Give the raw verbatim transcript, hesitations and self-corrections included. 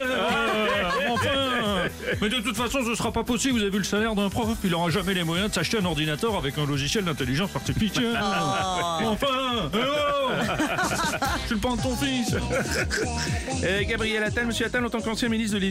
Euh, enfin. Mais de toute façon, ce sera pas possible. Vous avez vu le salaire d'un prof, il aura jamais les moyens de s'acheter un ordinateur avec un logiciel d'intelligence artificielle. Oh. Enfin. Oh. Je suis le parent de ton fils. euh, Gabriel Attal, monsieur Attal, en tant qu'ancien ministre de